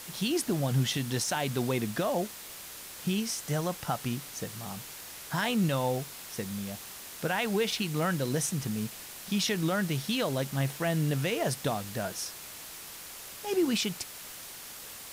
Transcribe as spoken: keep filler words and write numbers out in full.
He's the one who should decide the way to go. He's still a puppy, said Mom. I know, said Mia, but I wish he'd learn to listen to me. He should learn to heel like my friend Nevaeh's dog does. Maybe we should... T-